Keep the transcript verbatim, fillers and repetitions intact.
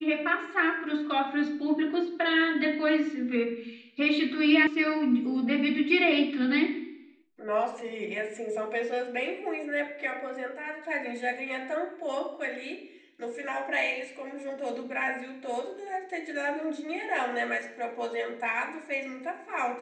repassar para os cofres públicos para depois restituir a seu, o devido direito, né? Nossa, e e, assim, são pessoas bem ruins, né? Porque o aposentado, tadinho, já ganha tão pouco ali. No final, para eles, como juntou do Brasil todo, deve ter te dado um dinheirão, né? Mas pro aposentado fez muita falta.